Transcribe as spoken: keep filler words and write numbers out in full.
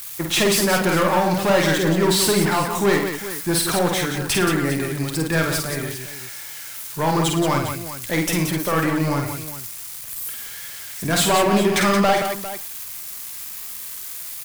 chasing after their own pleasures, and you'll see how quick this culture deteriorated and was devastated. Romans one, eighteen through thirty-one. And that's why we need to turn back